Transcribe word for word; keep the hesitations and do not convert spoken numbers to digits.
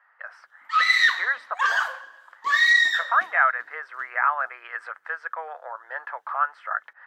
Yes. Here's the plot. To find out if his reality is a physical or mental construct,